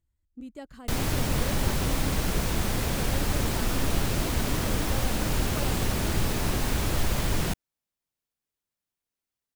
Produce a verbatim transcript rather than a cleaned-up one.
मी त्या खाली